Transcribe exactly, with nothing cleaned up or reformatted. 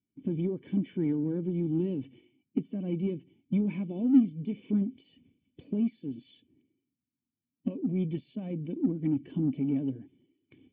of your country or wherever you live. It's that idea of you have all these different places, but we decide that we're going to come together.